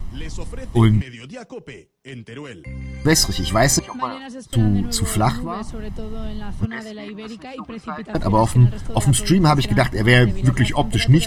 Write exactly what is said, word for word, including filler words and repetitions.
Und wässrig. Ich weiß nicht, ob er zu, zu flach war. Aber auf dem, auf dem Stream habe ich gedacht, er wäre wirklich optisch nicht